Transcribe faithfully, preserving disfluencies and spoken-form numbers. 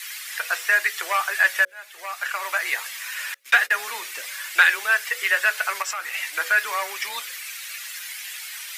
الثابت والأتمات والكهربائية. بعد ورود معلومات إلى ذات المصالح مفادها وجود